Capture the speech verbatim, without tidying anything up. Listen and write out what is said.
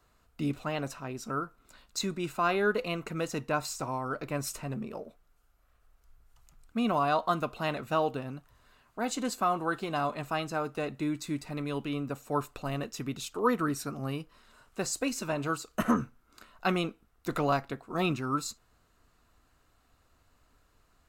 Deplanetizer, to be fired and commit a Death Star against Tenemil. Meanwhile, on the planet Veldin, Ratchet is found working out and finds out that due to Tenemil being the fourth planet to be destroyed recently, the Space Avengers, I mean, the Galactic Rangers,